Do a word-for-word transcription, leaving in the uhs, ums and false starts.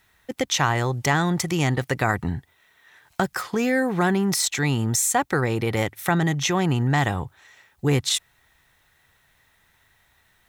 with the child down to the end of the garden. A clear running stream separated it from an adjoining meadow, which